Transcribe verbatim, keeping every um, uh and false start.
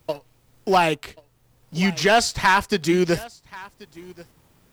like, you just have to do the